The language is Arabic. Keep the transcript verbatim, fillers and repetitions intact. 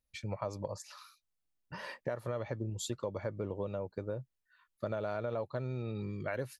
مش المحاسبة أصلا. تعرف إن أنا بحب الموسيقى وبحب الغنى وكده. فأنا لا- أنا لو كان عرفت